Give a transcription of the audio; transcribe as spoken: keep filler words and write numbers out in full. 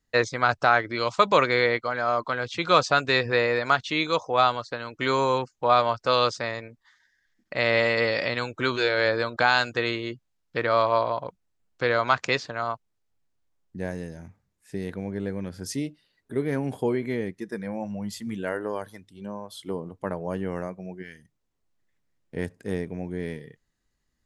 Es más táctico. Fue porque con, lo- con los chicos, antes de, de más chicos, jugábamos en un club, jugábamos todos en, eh, en un club de, de un country, pero, pero más que eso, ¿no? Ya, ya, ya. Sí, es como que le conoces. Sí, creo que es un hobby que, que tenemos muy similar los argentinos, lo- los paraguayos, ¿verdad? Como que, este, como que